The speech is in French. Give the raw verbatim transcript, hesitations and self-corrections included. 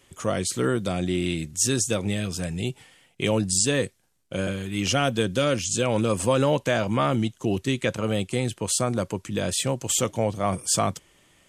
Chrysler dans les dix dernières années. Et on le disait, euh, les gens de Dodge disaient on a volontairement mis de côté quatre-vingt-quinze pour cent de la population pour se concentrer